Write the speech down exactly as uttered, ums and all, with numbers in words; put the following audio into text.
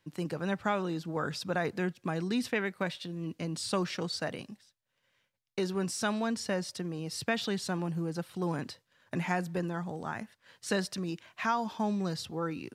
think of, and there probably is worse, but I there's my least favorite question in social settings is when someone says to me, especially someone who is affluent and has been their whole life, says to me, how homeless were you?